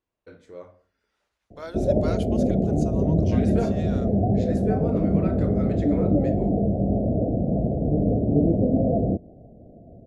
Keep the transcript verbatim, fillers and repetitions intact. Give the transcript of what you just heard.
tu vois. Bah, je sais pas, je pense qu'elles prennent ça vraiment comme Je un l'espère. métier. euh, Je l'espère, ouais, non, mais voilà, comme un métier comme un autre, mais